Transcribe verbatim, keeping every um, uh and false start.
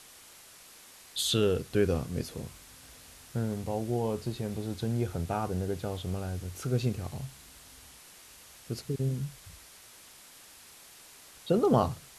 是对的，没错。嗯，包括之前不是争议很大的那个叫什么来着，《刺客信条》，就刺客信真的吗？